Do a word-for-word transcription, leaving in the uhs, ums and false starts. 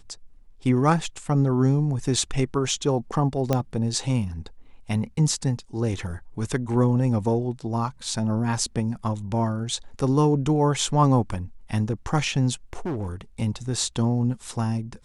stopped. He rushed from the room with his paper still crumpled up in his hand. An instant later, with a groaning of old locks and a rasping of bars, the low door swung open, and the Prussians poured into the stone-flagged